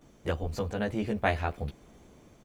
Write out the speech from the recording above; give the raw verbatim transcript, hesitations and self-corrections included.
เดี๋ยวผมส่งเจ้าหน้าที่ขึ้นไปครับผม